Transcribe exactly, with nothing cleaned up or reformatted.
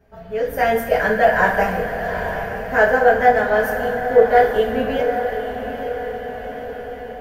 Health science के अंदर आता है। खाजा बंदा नवाज की total M B B S